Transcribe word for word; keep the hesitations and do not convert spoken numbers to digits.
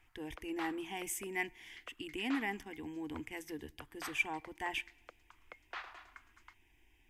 történelmi helyszínen, és idén rendhagyó módon kezdődött a közös alkotás.